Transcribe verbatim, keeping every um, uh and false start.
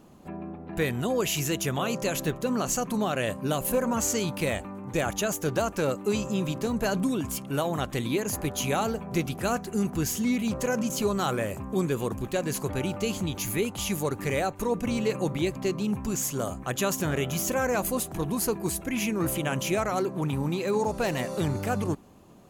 Pe nouă și zece mai te așteptăm la Satu Mare, la ferma Seiche. De această dată îi invităm pe adulți la un atelier special dedicat împâslirii tradiționale, unde vor putea descoperi tehnici vechi și vor crea propriile obiecte din pâslă. Această înregistrare a fost produsă cu sprijinul financiar al Uniunii Europene în cadrul